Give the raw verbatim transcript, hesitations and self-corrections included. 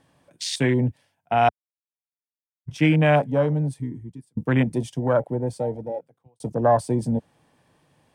soon. Uh, Gina Yeomans, who, who did some brilliant digital work with us over the, the course of the last season,